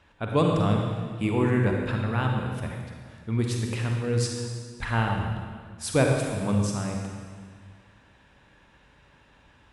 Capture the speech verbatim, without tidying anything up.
At one time, he ordered a panorama effect, in which the camera's pan swept from one side